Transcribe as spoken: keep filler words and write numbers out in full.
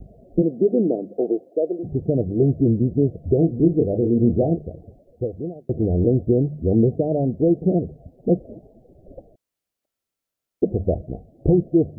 In a given month, over seventy percent of LinkedIn users don't visit other leading job sites. So if you're not looking on LinkedIn, you'll miss out on great candidates. Let's get professional. Post your